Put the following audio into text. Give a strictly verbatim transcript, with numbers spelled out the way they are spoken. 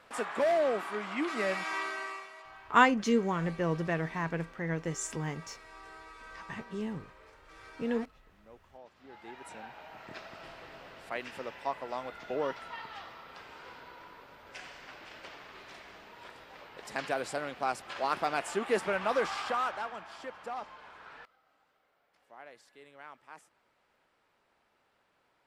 It's a goal for Union. I do want to build a better habit of prayer this Lent. How about you? You know. No call here, Davidson. Fighting for the puck along with Bork. Attempt out of centering pass blocked by Matsoukas, but another shot. That one chipped up. Friday skating around, pass